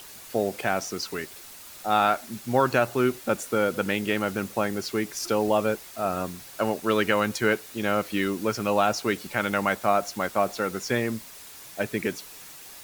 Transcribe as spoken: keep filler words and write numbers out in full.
full cast this week. Uh, more Deathloop. That's the, the main game I've been playing this week. Still love it. Um, I won't really go into it. You know, if you listen to last week, you kind of know my thoughts. My thoughts are the same. I think it's